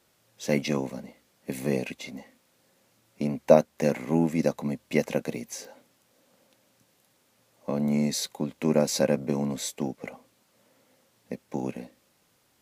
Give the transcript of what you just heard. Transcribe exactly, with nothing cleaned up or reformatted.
Sei giovane e vergine, intatta e ruvida come pietra grezza. Ogni scultura sarebbe uno stupro, eppure